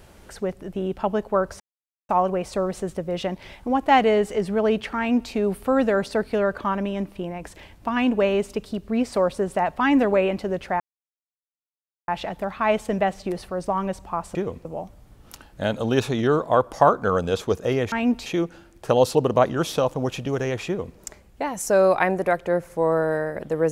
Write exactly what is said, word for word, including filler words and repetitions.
with the Public Works Solid Waste Services Division. And what that is, is really trying to further circular economy in Phoenix, find ways to keep resources that find their way into the trash at their highest and best use for as long as possible. And Elisa, you're our partner in this with A S U. Tell us a little bit about yourself and what you do at A S U. Yeah, so I'm the director for the